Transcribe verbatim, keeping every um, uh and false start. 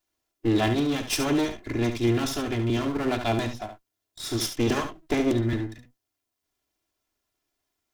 La niña Chole reclinó sobre mi hombro la cabeza, suspiró débilmente.